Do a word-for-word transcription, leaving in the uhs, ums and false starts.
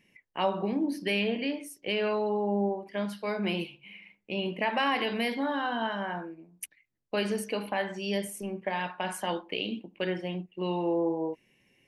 Alguns deles eu transformei em trabalho, mesmo a, coisas que eu fazia assim para passar o tempo, por exemplo.